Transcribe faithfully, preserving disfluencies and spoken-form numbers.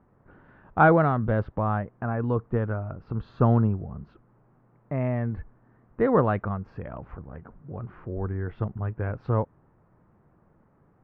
I went on Best Buy and I looked at uh, some Sony ones, and they were like on sale for like one forty or something like that. So